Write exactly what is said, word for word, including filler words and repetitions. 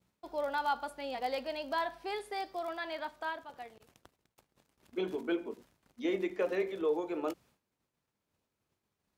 तो कोरोना वापस नहीं आएगा, लेकिन एक बार फिर से कोरोना ने रफ्तार पकड़ ली। बिल्कुल बिल्कुल यही दिक्कत है कि लोगों के मन